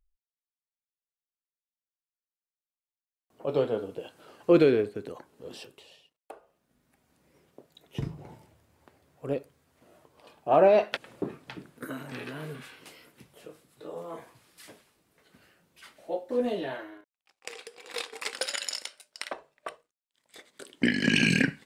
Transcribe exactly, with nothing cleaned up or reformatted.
哦，对对对对，哦对对对对，よしよし。あれあれなになにちょっとコップねじゃん。